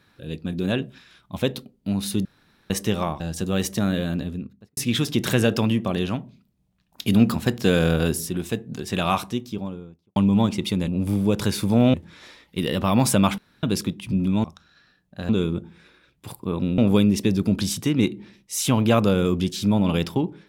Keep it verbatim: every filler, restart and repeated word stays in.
avec McDonald's, en fait, on se dit rester rare. Ça doit rester un, un événement. C'est quelque chose qui est très attendu par les gens. Et donc, en fait, euh, c'est le fait, c'est la rareté qui rend, le, qui rend le moment exceptionnel. On vous voit très souvent, et apparemment, ça marche pas parce que tu me demandes. Euh, de, pour, on, on voit une espèce de complicité, mais si on regarde euh, objectivement dans le rétro,